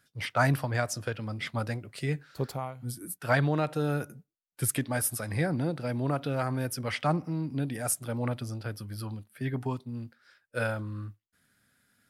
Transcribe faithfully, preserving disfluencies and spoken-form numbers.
ein Stein vom Herzen fällt und man schon mal denkt, okay, total. Drei Monate, das geht meistens einher, ne? Drei Monate haben wir jetzt überstanden, ne? Die ersten drei Monate sind halt sowieso mit Fehlgeburten ähm,